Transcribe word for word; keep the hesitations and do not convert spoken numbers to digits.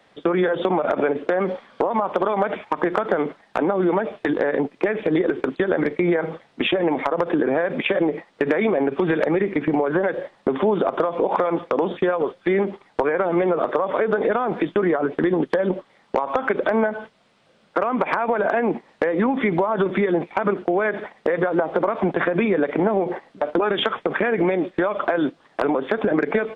سوريا ثم افغانستان، وهم اعتبروه ماتيس حقيقه انه يمثل انتكاسه للاستراتيجيه الامريكيه بشان محاربه الارهاب، بشان تدعيم النفوذ الامريكي في موازنه نفوذ اطراف اخرى مثل روسيا والصين وغيرها من الاطراف، ايضا ايران في سوريا على سبيل المثال. واعتقد ان ترامب حاول ان يوفي بوعده في الانسحاب القوات باعتبارات انتخابيه، لكنه باعتباره شخص خارج من سياق المؤسسات الامريكيه